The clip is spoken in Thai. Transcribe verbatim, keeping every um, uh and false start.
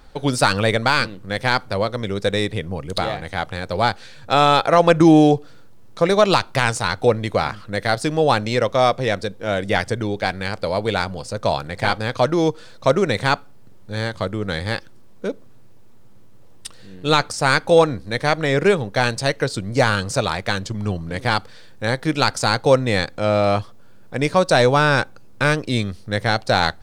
ว่าคุณสั่งอะไรกันบ้างนะครับแต่ว่าก็ไม่รู้จะได้เห็นหมดหรือเปล่า yeah. นะครับนะแต่ว่า เอ่อ เรามาดูเขาเรียกว่าหลักการสากลดีกว่านะครับซึ่งเมื่อวานนี้เราก็พยายามจะ เอ่อ อยากจะดูกันนะครับแต่ว่าเวลาหมดซะก่อนนะครับนะขอดูขอดูหน่อยครับนะฮะขอดูหน่อยฮะปึ๊บหลักสากลนะครับในเรื่องของการใช้กระสุนยางสลายการชุมนุมนะครับนะคือหลักสากลเนี่ยเอ่ออันนี้เข้าใจว่าอ้างอิงนะครับจาก